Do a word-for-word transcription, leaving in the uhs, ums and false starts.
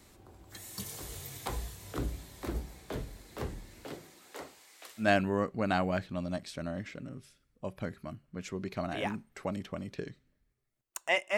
And then we're we're now working on the next generation of, of Pokemon, which will be coming out yeah. in twenty twenty-two. And,